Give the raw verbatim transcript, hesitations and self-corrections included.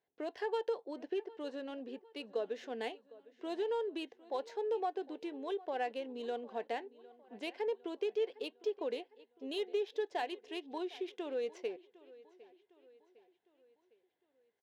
প্রথাগত উদ্ভিদ প্রজনন ভিত্তিক গবেষণায় প্রজননবিদ পছন্দমতো দুটি মূল পরাগের মিলন ঘটান, যেখানে প্রতিটির একটি করে নির্দিষ্ট চারিত্রিক বৈশিষ্ট্য রয়েছে।